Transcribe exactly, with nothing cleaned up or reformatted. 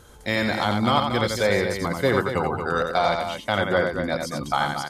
And I'm not going to say it's my favorite coworker. Uh, she kind of drives me nuts sometimes.